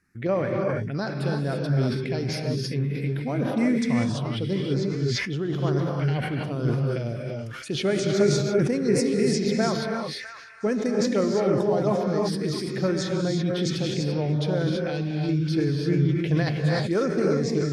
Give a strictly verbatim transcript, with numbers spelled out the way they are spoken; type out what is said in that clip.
going. And that turned out to be the case in, in, in quite a few times, which I think was, was, was really quite a powerful kind of uh, situation. So the thing is, it is it's about when things go wrong, quite often it's, it's because you may be just taking the wrong turn and you need to reconnect. The other thing is that